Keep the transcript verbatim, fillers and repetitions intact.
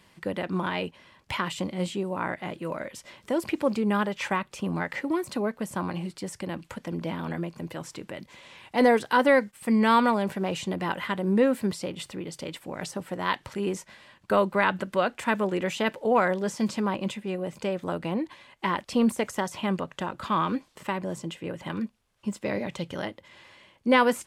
good at my passion as you are at yours. Those people do not attract teamwork. Who wants to work with someone who's just going to put them down or make them feel stupid? And there's other phenomenal information about how to move from stage three to stage four. So for that, please go grab the book, Tribal Leadership, or listen to my interview with Dave Logan at team success handbook dot com. Fabulous interview with him. He's very articulate. Now, with